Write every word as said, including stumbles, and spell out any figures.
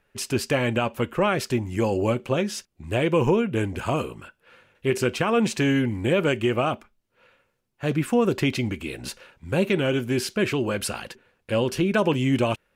It's to stand up for Christ in your workplace, neighborhood, and home. It's a challenge to never give up. Hey, before the teaching begins, make a note of this special website, L T W dot